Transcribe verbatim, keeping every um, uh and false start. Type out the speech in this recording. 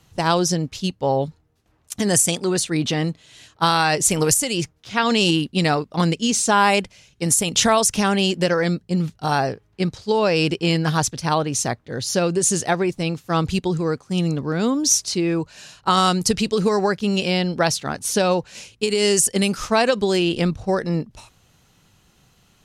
thousand people in the Saint Louis region, uh, Saint Louis City County, you know, on the east side, in Saint Charles County, that are in, in, uh, employed in the hospitality sector. So this is everything from people who are cleaning the rooms to um, to people who are working in restaurants. So it is an incredibly important